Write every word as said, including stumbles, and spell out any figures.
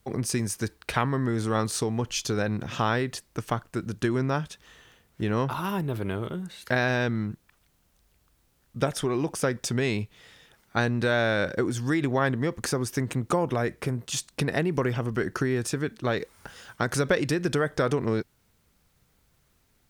and scenes the camera moves around so much to then hide the fact that they're doing that, you know? Ah, I never noticed. Um, that's what it looks like to me. And uh, it was really winding me up because I was thinking, God, like, can just can anybody have a bit of creativity? Like, because I bet he did, the director, I don't know.